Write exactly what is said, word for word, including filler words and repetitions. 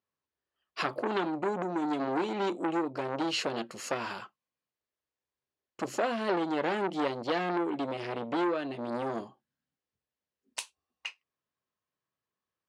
Hakuna mdudu mwenye mwili uliogandishwa na tufaha. Tufaha lenye rangi ya njano limeharibiwa na minyoo.